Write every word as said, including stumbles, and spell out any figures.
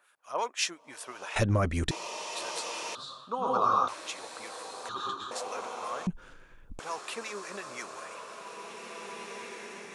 I won't shoot you through the head, my beauty, nor will I hurt your beautiful coat, this load of mine, but I'll kill you in a new way.